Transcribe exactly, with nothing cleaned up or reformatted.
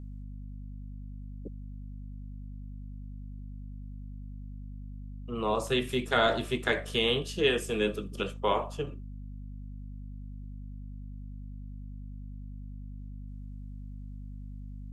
Nossa, e fica, e fica quente assim dentro do transporte?